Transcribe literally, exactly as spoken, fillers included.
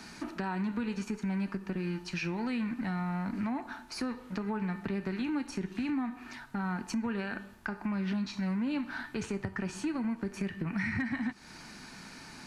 Да, они были действительно некоторые тяжелые, но все довольно преодолимо, терпимо. Тем более, как мы, женщины, умеем, если это красиво, мы потерпим.